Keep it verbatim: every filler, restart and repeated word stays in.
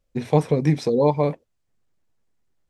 الفترة دي بصراحة